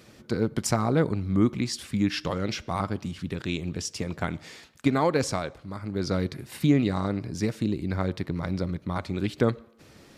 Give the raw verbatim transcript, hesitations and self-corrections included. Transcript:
bezahle und möglichst viel Steuern spare, die ich wieder reinvestieren kann. Genau deshalb machen wir seit vielen Jahren sehr viele Inhalte gemeinsam mit Martin Richter.